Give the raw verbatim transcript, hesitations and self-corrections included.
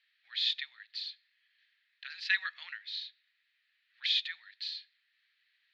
We're stewards. Doesn't say we're owners. We're stewards.